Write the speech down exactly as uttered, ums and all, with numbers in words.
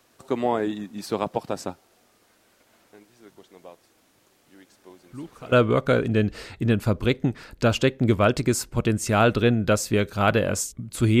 comment il, il se rapporte à ça. Blue-Collar-Worker in den, in den Fabriken, da steckt ein gewaltiges Potenzial drin, das wir gerade erst zu heben